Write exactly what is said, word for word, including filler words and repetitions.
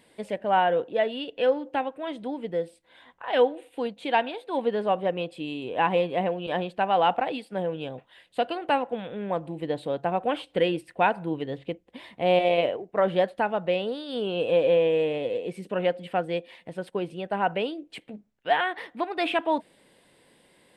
Esse é claro. E aí eu tava com as dúvidas. Aí eu fui tirar minhas dúvidas, obviamente. A, re- a, reuni- a gente tava lá pra isso na reunião. Só que eu não tava com uma dúvida só, eu tava com as três, quatro dúvidas. Porque é, o projeto tava bem. É, é, esses projetos de fazer essas coisinhas tava bem, tipo. Ah, vamos deixar pra